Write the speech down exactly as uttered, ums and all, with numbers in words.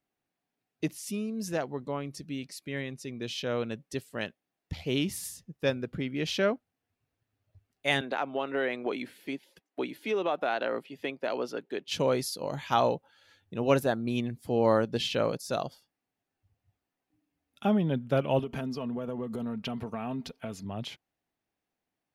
it seems that we're going to be experiencing this show in a different pace than the previous show. And I'm wondering what you feel, what you feel about that, or if you think that was a good choice, or how, you know, what does that mean for the show itself? I mean, that all depends on whether we're going to jump around as much.